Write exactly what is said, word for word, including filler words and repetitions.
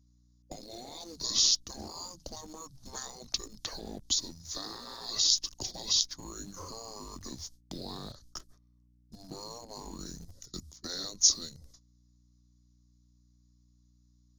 Along the star-glimmered mountain tops, a vast clustering herd of black, murmuring, advancing.